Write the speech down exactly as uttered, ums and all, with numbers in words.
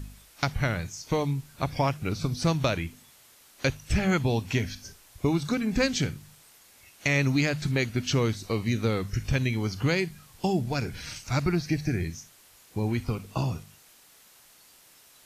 a parents, from a partner, from somebody, a terrible gift, but with good intention. And we had to make the choice of either pretending it was great, oh, what a fabulous gift it is. Well, we thought, oh,